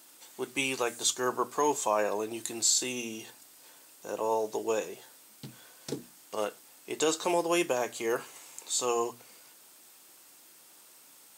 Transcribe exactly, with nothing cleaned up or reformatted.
would be like this Gerber profile, and you can see that all the way. But it does come all the way back here, so